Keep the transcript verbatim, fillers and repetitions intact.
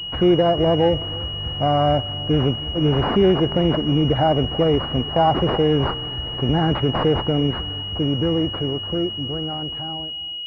To that level, uh, there's, a, there's a series of things that you need to have in place, from processes to management systems to the ability to recruit and bring on talent.